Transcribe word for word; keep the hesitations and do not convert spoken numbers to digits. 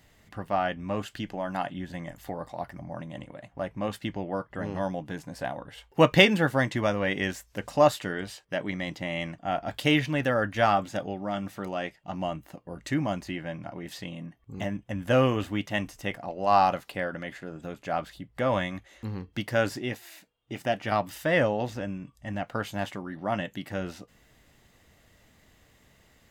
provide, most people are not using it at four o'clock in the morning anyway. Like, most people work during mm. normal business hours. What Peyton's referring to, by the way, is the clusters that we maintain. Uh, occasionally there are jobs that will run for like a month or two months even, that we've seen. Mm. And, and those we tend to take a lot of care to make sure that those jobs keep going. Mm-hmm. Because if if that job fails and, and that person has to rerun it because